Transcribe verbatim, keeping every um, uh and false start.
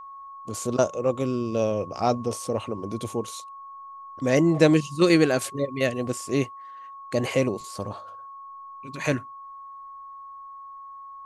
بس لا، الراجل آه، عدى الصراحة لما اديته فرصة. مع ان ده مش ذوقي بالافلام يعني، بس ايه، كان حلو الصراحة. حلو.